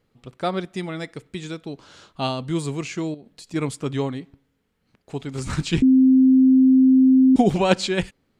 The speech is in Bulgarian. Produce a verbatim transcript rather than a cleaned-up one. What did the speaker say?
пред камерите, имали някакъв пич, дето а, бил завършил, цитирам, стадиони, каквото и да значи. Обаче